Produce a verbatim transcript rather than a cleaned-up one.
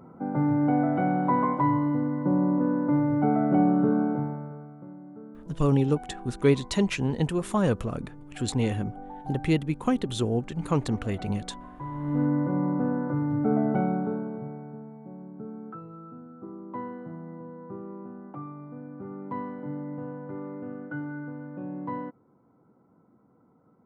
The pony looked with great attention into a fire plug which was near him, and appeared to be quite absorbed in contemplating it.